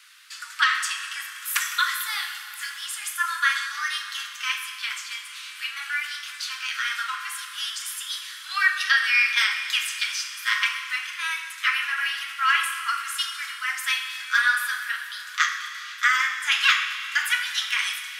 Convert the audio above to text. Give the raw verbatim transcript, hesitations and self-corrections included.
go back to it because it's so awesome. So these are some of my holiday gift guide suggestions. Remember, you can check out my Lobocracy page to see more of the other uh, gift suggestions that I would recommend. And remember, you can browse Lobocracy through the website and also from Meetup. And uh, yeah, that's everything, guys.